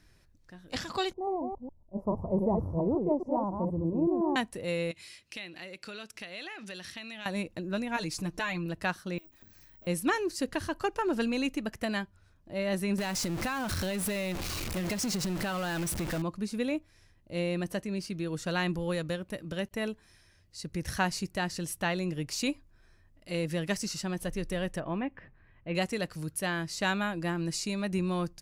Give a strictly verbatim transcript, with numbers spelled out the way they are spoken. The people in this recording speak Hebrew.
איך הכל יתנהל? איזה אחריות יש לך, איזה מילים? כן, קולות כאלה, ולכן נראה לי, לא נראה לי, שנתיים לקח לי זמן, שככה כל פעם, אבל מיליתי בקטנה. אז אם זה היה שנקר, אחרי זה הרגשתי ששנקר לא היה מספיק עמוק בשבילי. מצאתי מישהי בירושלים, ברוריה ברטל, שפיתחה שיטה של סטיילינג רגשי, והרגשתי ששם מצאתי יותר את העומק. הגעתי לקבוצה שמה, גם נשים מדהימות,